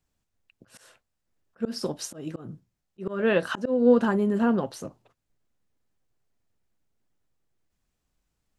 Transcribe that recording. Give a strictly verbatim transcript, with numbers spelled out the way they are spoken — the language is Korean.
그럴 수 없어, 이건. 이거를 가지고 다니는 사람은 없어.